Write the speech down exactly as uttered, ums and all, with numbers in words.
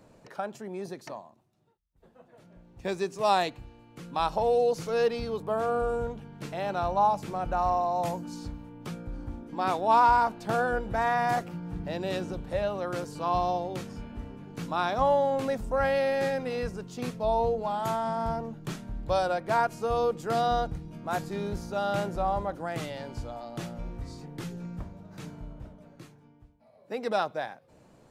country music song. Because it's like, my whole city was burned and I lost my dogs. My wife turned back and is a pillar of salt. My only friend is the cheap old wine. But I got so drunk, my two sons are my grandsons. Think about that.